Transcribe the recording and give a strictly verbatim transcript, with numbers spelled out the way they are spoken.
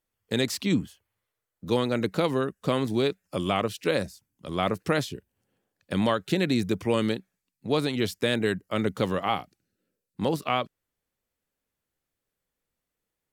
an excuse. Going undercover comes with a lot of stress, a lot of pressure. And Mark Kennedy's deployment wasn't your standard undercover op. Most ops